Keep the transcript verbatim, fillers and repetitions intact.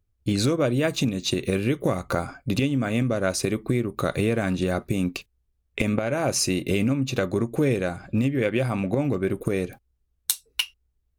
Izooba rya kinekye eririkwaka riri enyuma y'embaraasi erikwiruka ey'erangi ya pinki. Embaraasi eine omukira gurikwera n'ebyoya by'aha mugongo birikwera.